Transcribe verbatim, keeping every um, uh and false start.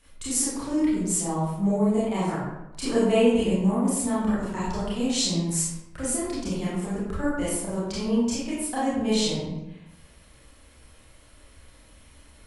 to seclude himself more than ever, to evade the enormous number of applications presented to him for the purpose of obtaining tickets of admission